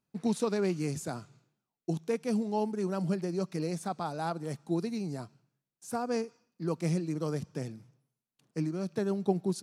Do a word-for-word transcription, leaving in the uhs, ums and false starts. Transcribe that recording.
un curso de belleza. Usted que es un hombre y una mujer de Dios que lee esa palabra y la escudriña, sabe lo que es el libro de Esther. El libro de Esther es un concurso